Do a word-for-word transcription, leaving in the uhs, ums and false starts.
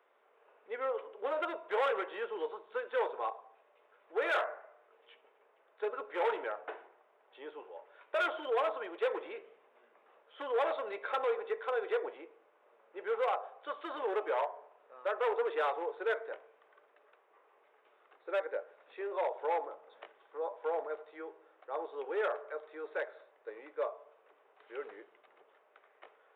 你比如我在这个表里面机械数组是这叫什么 ？where 在这个表里面机械数组，但是数组完了是不是有个结果集？数组完了是不是你看到一个结看到一个结果集？你比如说啊，这这是我的表，但是当我这么写啊，说 select select 星号 from from from stu， 然后是 where stu sex 等于一个比如女，